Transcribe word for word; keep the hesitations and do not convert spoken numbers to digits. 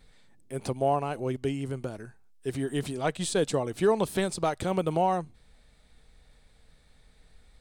and tomorrow night will be even better. If you're, if you, like you said, Charlie, if you're on the fence about coming tomorrow,